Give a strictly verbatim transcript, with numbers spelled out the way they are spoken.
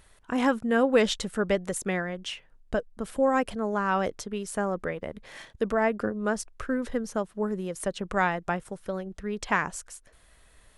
I have no wish to forbid this marriage, but before I can allow it to be celebrated, the bridegroom must prove himself worthy of such a bride by fulfilling three tasks.